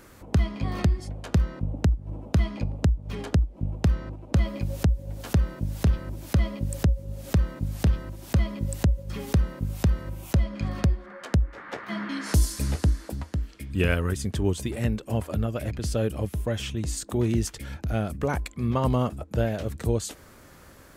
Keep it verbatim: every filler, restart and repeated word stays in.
Yeah, racing towards the end of another episode of Freshly Squeezed. Uh, Black Mama there, of course.